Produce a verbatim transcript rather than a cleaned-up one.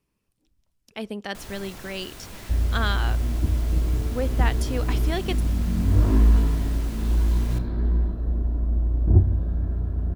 I think that's really great. Um, with that too, I feel like it's